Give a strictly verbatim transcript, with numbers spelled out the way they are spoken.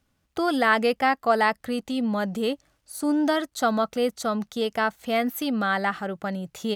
पत्तो लागेका कलाकृतिमध्ये सुन्दर चमकले चम्किएका फ्यान्सी मालाहरू पनि थिए।